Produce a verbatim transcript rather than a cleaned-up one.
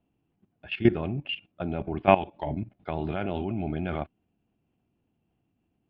Així doncs, en abordar el com caldrà en algun moment agafar